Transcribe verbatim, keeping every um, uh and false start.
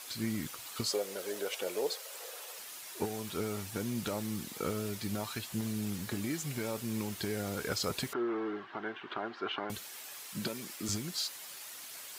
die kriegst du dann in der Regel schnell los. Und äh, wenn dann äh, die Nachrichten gelesen werden und der erste Artikel Financial Times erscheint, dann sinkt